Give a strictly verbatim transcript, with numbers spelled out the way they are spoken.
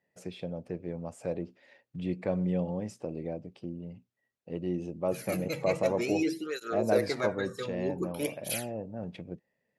assistindo na T V uma série de caminhões, tá ligado? Que eles basicamente É passavam bem por isso mesmo, é, na será que vai Discovery aparecer um Channel. Muco quente? É, não, tipo